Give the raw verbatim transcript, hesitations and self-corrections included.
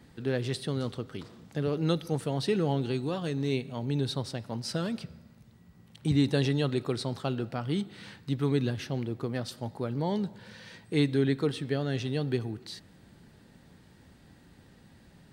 de la gestion des entreprises. Alors, notre conférencier, Laurent Grégoire, est né en mille neuf cent cinquante-cinq. Il est ingénieur de l'École centrale de Paris, diplômé de la Chambre de commerce franco-allemande et de l'École supérieure d'ingénieurs de Beyrouth.